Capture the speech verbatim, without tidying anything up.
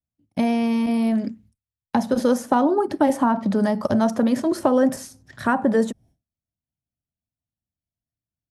É, as pessoas falam muito mais rápido, né? Nós também somos falantes rápidas